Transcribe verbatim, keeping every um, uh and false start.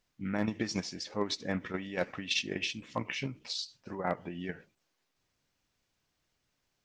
Many businesses host employee appreciation functions throughout the year.